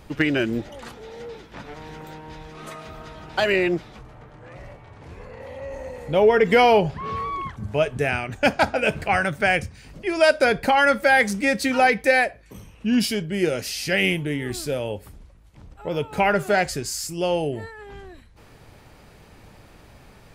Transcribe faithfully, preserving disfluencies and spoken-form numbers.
pooping and I mean nowhere to go but down. The Carnifex. You let the Carnifex get you like that? You should be ashamed of yourself. Bro, the Carnifex is slow.